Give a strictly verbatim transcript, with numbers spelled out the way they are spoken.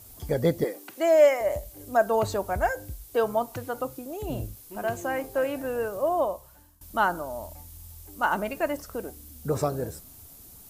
が出て、で、まあ、どうしようかなって思ってた時に、うん、パラサイトイブを、まああのまあ、アメリカで作る、ロサンゼルス